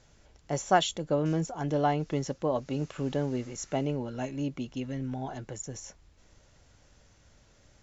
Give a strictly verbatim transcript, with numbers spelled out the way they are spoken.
as such the government's underlying principle of being prudent with its spending will likely be given more emphasis